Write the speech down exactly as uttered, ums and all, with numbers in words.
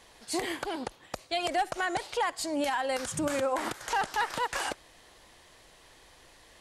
Ja, ihr dürft mal mitklatschen hier alle im Studio.